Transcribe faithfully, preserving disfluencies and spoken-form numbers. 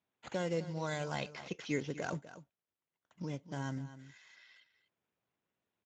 started more like six years ago with um,